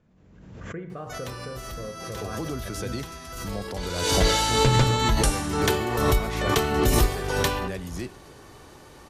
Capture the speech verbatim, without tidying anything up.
Pour Rodolphe Sadé, montant de la transaction de un milliard d'euros, un rachat finalisé.